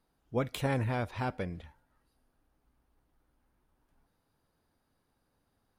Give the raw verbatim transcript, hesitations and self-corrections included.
What can have happened?